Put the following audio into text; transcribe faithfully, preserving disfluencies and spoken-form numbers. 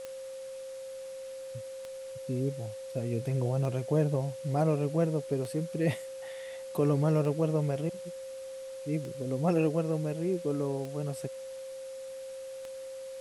Sí, po. O sea, yo tengo buenos recuerdos, malos recuerdos, pero siempre con los malos recuerdos me río. Sí, po, con los malos recuerdos me río y con los buenos